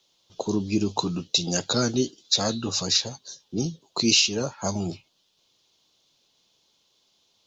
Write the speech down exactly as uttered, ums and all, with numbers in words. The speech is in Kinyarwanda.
Ku rubyiruko dutinya kandi icyadufasha ni ukwishyira hamwe.